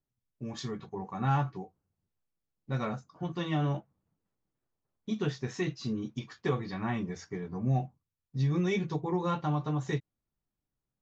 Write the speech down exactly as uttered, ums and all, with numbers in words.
面白いところかなと。だから本当にあの、意図して聖地に行くってわけじゃないんですけれども、自分のいるところがたまたま聖地